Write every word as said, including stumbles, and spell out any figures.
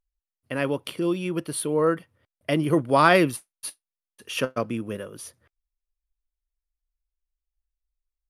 and I will kill you with the sword, and your wives shall be widows.